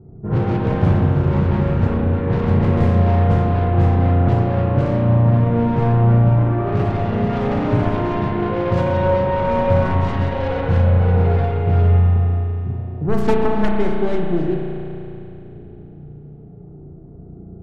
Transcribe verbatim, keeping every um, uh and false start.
Você como uma pessoa, inclusive,